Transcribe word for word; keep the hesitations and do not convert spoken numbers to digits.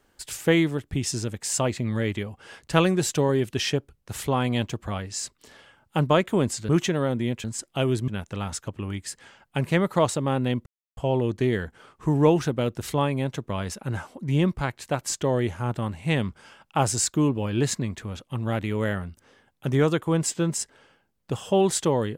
favourite pieces of exciting radio, telling the story of the ship, the Flying Enterprise. And by coincidence, mooching around the entrance, I was at the last couple of weeks and came across a man named Paul O'Dear, who wrote about the Flying Enterprise and the impact that story had on him as a schoolboy listening to it on Radio Éireann. And the other coincidence, the whole story